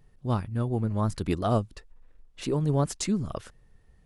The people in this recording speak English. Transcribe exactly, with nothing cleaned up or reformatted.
Why, no woman wants to be loved. She only wants to love.